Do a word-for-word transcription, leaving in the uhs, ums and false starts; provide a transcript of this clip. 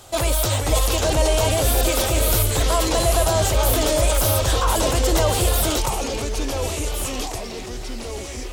Let's give a million kiss, kiss, kiss. Unbelievable tricks and licks. All original hits and all original hits and all original hits.